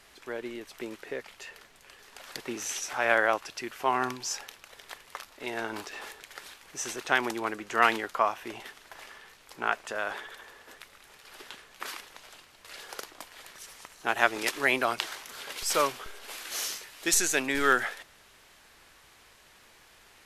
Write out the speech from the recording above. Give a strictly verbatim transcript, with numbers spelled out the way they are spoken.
It's ready, it's being picked at these higher altitude farms, and this is the time when you want to be drying your coffee, not uh, not having it rained on. So this is a newer